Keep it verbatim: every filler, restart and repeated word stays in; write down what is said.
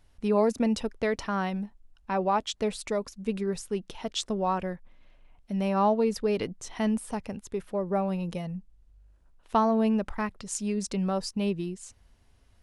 The oarsmen took their time. I watched their strokes vigorously catch the water, and they always waited ten seconds before rowing again, following the practice used in most navies.